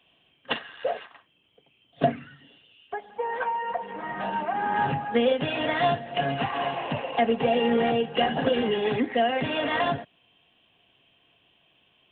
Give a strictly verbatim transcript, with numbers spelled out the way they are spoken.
Live it up. Every day you wake up feeling, turn it up.